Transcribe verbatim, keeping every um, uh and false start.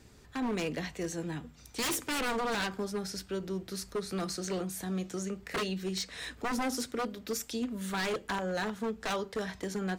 a Mega Artesanal, te esperando lá com os nossos produtos, com os nossos lançamentos incríveis, com os nossos produtos que vai alavancar o teu artesanato